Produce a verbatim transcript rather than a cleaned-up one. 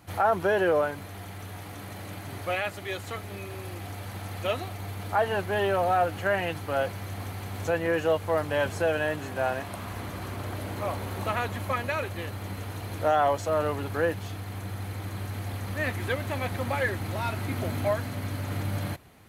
I'm videoing. But it has to be a certain... Does it? I just video a lot of trains, but it's unusual for them to have seven engines on it. Oh, so how'd you find out it did? Uh, I saw it over the bridge. Man, because every time I come by here, there's a lot of people parked.